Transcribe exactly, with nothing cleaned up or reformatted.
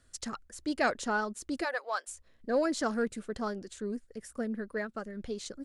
"Speak out, child, speak out at once. No one shall hurt you for telling the truth," exclaimed her grandfather impatiently.